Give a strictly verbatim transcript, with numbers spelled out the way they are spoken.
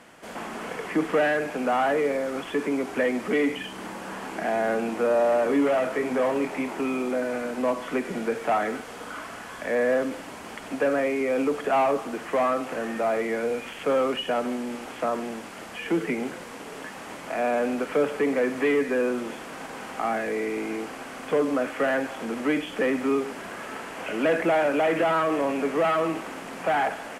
A few friends and I uh, were sitting and playing bridge, and uh, we were, I think, the only people uh, not sleeping at the time. Um, then I uh, looked out to the front and I uh, saw some, some shooting, and the first thing I did is I told my friends on the bridge table, let lie, lie down on the ground fast.